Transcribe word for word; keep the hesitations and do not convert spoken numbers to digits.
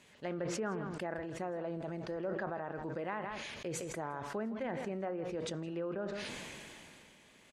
La inversión que ha realizado el Ayuntamiento de Lorca para recuperar esta fuente asciende a dieciocho mil euros